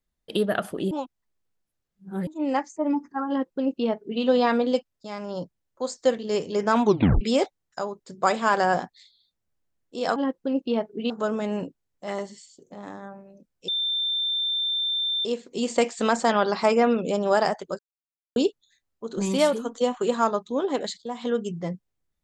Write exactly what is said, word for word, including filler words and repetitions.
إيه بقى فوقيها؟ هاي. نفس المكتبة اللي هتكوني فيها تقولي له يعمل لك يعني بوستر ل- لدامبلدور كبير، او تطبعيها على ايه، او اللي هتكوني فيها تقولي اكبر من آه، س- آم، ايه ايه ستة مثلا ولا حاجة، يعني ورقة تبقى قوي، وتقصيها ماشي. وتحطيها فوقيها على طول، هيبقى شكلها حلو جدا.